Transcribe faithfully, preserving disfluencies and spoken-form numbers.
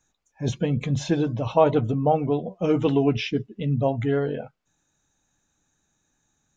has been considered the height of the Mongol overlordship in Bulgaria.